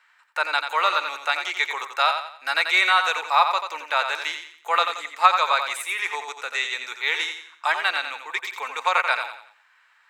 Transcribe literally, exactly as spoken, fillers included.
ತನ್ನ ಕೊಳಲನ್ನು ತಂಗಿಗೆ ಕೊಡುತ್ತಾ, ನನಗೇನಾದರೂ ಆಪತ್ತುಂಟಾದಲ್ಲಿ ಕೊಳಲು ಇಬ್ಬಾಗವಾಗಿ ಸೀಳಿ ಹೋಗುತ್ತದೆ ಎಂದು ಹೇಳಿ ಅಣ್ಣನನ್ನು ಹುಡುಕಿಕೊಂಡು ಹೊರಟನು.